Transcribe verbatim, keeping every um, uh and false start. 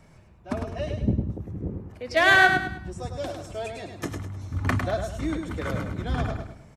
That was, hey. Good job. Just like that. Let's try it again. That's huge, kiddo. You know.